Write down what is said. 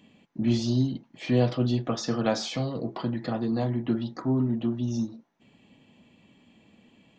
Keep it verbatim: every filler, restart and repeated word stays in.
Busi fut introduit par ses relations auprès du cardinal Ludovico Ludovisi.